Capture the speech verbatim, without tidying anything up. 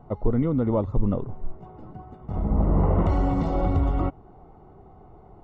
کورنۍ او نړیوال خبرونه اورو.